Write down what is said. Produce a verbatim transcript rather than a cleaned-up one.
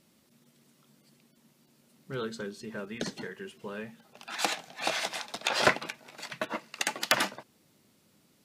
Really excited to see how these characters play.